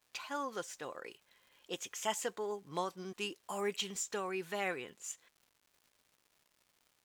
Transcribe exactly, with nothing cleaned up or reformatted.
tell the story. It's accessible, modern, the origin story variants.